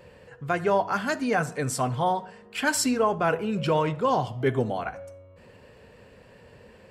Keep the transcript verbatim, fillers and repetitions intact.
و یا احدی از انسانها کسی را بر این جایگاه بگمارد.